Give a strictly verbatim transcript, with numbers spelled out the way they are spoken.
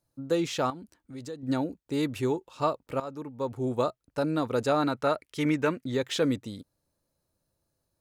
ತದ್ದೈಷಾಂ ವಿಜಜ್ಞೌ ತೇಭ್ಯೋ ಹ ಪ್ರಾದುರ್ಬಭೂವ ತನ್ನ ವ್ರಜಾನತ ಕಿಮಿದಂ ಯಕ್ಷಮಿತಿ।